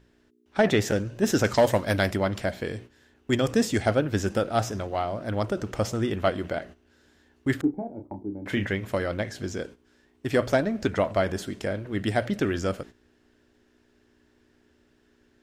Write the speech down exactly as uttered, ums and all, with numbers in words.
Hi Jason, this is a call from N ninety-one Cafe. We noticed you haven't visited us in a while and wanted to personally invite you back. We've prepared a complimentary drink for your next visit. If you're planning to drop by this weekend, we'd be happy to reserve a